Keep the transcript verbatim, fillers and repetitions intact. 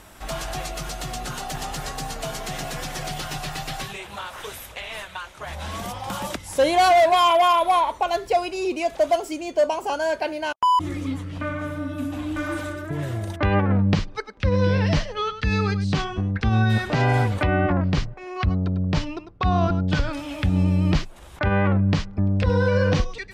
谁啦？哇哇哇！巴兰教ini dia terbang sini terbang sana kanina.